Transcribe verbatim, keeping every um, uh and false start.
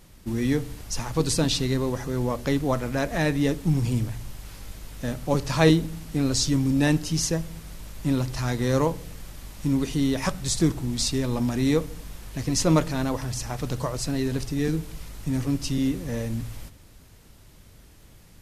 weeyo saxaafaddu saan sheegayba wax weey waa qayb waa dhardhaar aad iyo aad u muhiim ah oo tahay in la siiyo mudnaantiisa in la taageero in wixii xaq dastuurku uu siiyay la mariyo laakiin isla markaana waxaan saxaafadda ka codsanayay laftigeedu in runtii